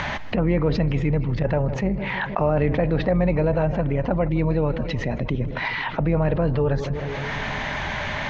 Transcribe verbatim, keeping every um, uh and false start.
तब ये क्वेश्चन किसी ने पूछा था मुझसे और इनफैक्ट उस टाइम मैंने गलत आंसर दिया था, बट ये मुझे बहुत अच्छे से आता है। ठीक है, अभी हमारे पास दो रस्से